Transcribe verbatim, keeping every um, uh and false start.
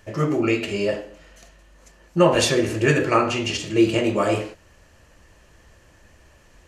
Dribble leak here. Not necessarily for doing the plunging, just a leak anyway.